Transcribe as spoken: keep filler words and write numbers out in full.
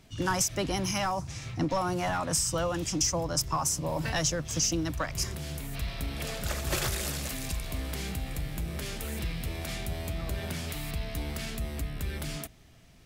Nice big inhale and blowing it out as slow and controlled as possible as you're pushing the brick.